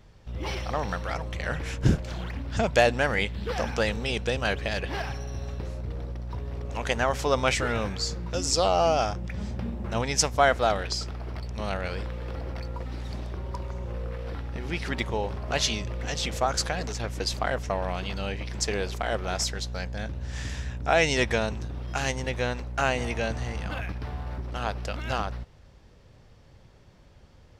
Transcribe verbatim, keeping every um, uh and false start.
I don't remember. I don't care. I have a bad memory. Don't blame me. Blame my iPad. Okay, now we're full of mushrooms. Huzzah! Now we need some fire flowers. No, not really. It'd be pretty cool. Actually, actually, Fox kind of does have his fire flower on. You know, if you consider it as fire blaster or something like that. I need a gun. I need a gun. I need a gun. Hey, oh. Not, not.